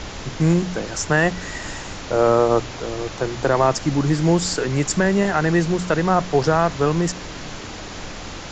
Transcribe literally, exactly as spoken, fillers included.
Mhm, to je jasné. Eh, t ten teravácký buddhismus, nicméně animismus tady má pořád velmi